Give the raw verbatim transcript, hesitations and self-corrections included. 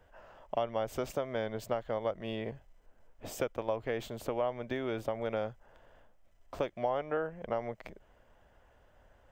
on my system, and it's not going to let me set the location. So what I'm going to do is I'm going to click monitor, and I'm going to